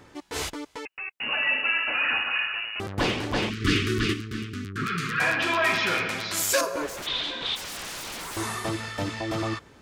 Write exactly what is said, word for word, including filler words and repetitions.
Congratulations! Super!